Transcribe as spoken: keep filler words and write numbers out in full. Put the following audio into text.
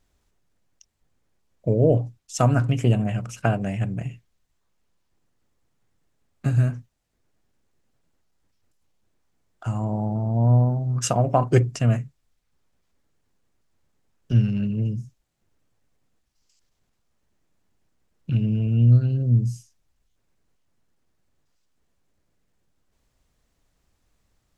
โอ้ซ้อมหนักนี่คือยังไงครับขนาดไหนขนาดไหนอือฮะอ๋อซ้อมความอึดใช่ไหมอืมอืม